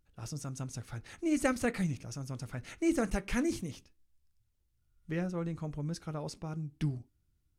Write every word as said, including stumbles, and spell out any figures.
Lass uns am Samstag feiern. Nee, Samstag kann ich nicht. Lass uns Sonntag feiern. Nee, Sonntag kann ich nicht. Wer soll den Kompromiss gerade ausbaden? Du.